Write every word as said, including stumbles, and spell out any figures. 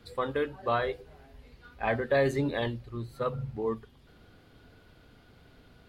It is funded by advertising and through sub board.